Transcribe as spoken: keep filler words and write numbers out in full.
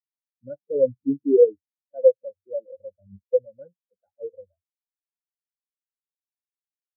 Mastodon puntuei sare sozial horretan izena eman eta aurrera.